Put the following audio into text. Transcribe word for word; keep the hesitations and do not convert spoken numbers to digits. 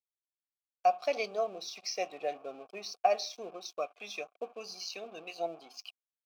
Après l'énorme succès de l'album russe, Alsou reçoit plusieurs propositions de maisons de disques.